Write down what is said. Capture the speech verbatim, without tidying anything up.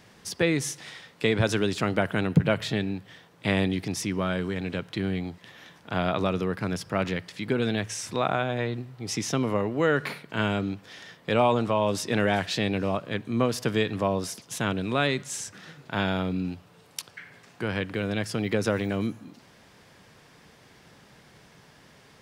space. Gabe has a really strong background in production, and you can see why we ended up doing uh, a lot of the work on this project. If you go to the next slide, you can see some of our work. Um, it all involves interaction. It all, it, most of it involves sound and lights. Um, go ahead, go to the next one. You guys already know.